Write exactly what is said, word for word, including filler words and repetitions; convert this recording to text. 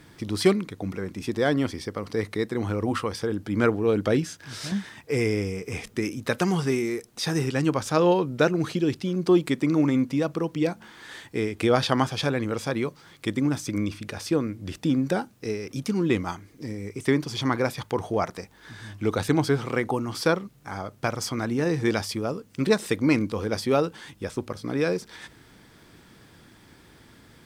institución que cumple veintisiete años, y sepan ustedes que tenemos el orgullo de ser el primer buró del país. Uh-huh. eh, este, y tratamos de, ya desde el año pasado, darle un giro distinto y que tenga una entidad propia eh, que vaya más allá del aniversario, que tenga una significación distinta eh, y tiene un lema. Eh, este evento se llama Gracias por Jugarte. Uh-huh. Lo que hacemos es reconocer a personalidades de la ciudad, en realidad segmentos de la ciudad y a sus personalidades,